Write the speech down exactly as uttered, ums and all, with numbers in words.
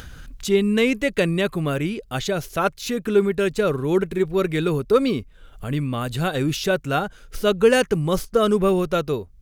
चेन्नई ते कन्याकुमारी अशा सातशे किलोमीटरच्या रोड ट्रिपवर गेलो होतो मी आणि माझ्या आयुष्यातला सगळ्यात मस्त अनुभव होता तो.